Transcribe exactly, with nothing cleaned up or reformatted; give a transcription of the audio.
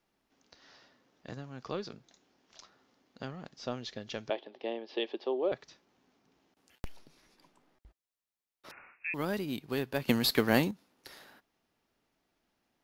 And then I'm going to close them. Alright, so I'm just going to jump back in the game and see if it's all worked. Righty, we're back in Risk of Rain.